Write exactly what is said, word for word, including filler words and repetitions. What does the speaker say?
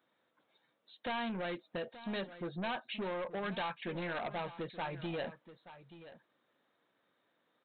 Stein writes that Smith was not pure or doctrinaire about this idea.